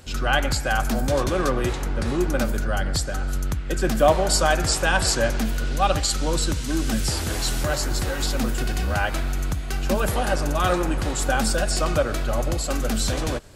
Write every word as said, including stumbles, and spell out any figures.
dragon staff, or more literally, the movement of the dragon staff. It's a double-sided staff set with a lot of explosive movements and expresses very similar to the dragon. Troll Light Fight has a lot of really cool staff sets, some that are double, some that are single.